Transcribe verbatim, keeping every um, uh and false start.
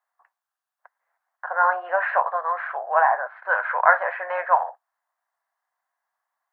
可能一个手都能数过来的次数，而且是那种